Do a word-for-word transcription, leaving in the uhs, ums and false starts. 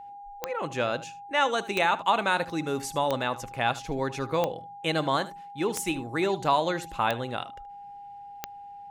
We don't judge. Now let the app automatically move small amounts of cash towards your goal. In a month, you'll see real dollars piling up.